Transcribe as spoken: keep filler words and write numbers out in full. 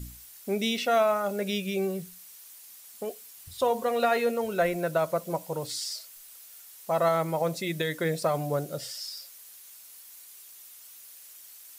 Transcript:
Hindi siya nagiging sobrang layo nung line na dapat makross para makonsider ko yung someone as